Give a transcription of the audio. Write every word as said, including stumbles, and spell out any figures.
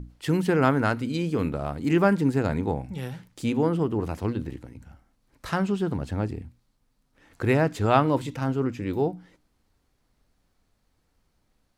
증세를 하면 나한테 이익이 온다. 일반 증세가 아니고 예. 기본소득으로 다 돌려드릴 거니까. 탄소세도 마찬가지예요. 그래야 저항 없이 탄소를 줄이고